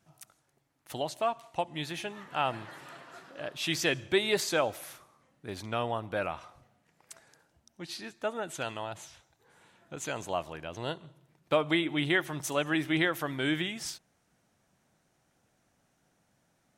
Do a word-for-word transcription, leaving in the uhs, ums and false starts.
philosopher, pop musician. Um, uh, she said, "Be yourself. There's no one better." Which is, doesn't that sound nice? That sounds lovely, doesn't it? But we, we hear it from celebrities. We hear it from movies.